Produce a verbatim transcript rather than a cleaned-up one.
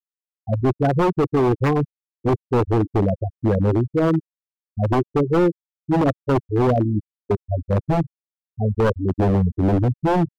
Addetramente Théodore restaurait la partie américaine avait fait une approche réaliste de Salvador envers les domaines légitimes